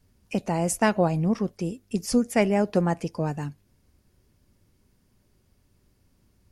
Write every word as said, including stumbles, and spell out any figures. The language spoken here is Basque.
Eta ez dago hain urruti, itzultzaile automatikoa da.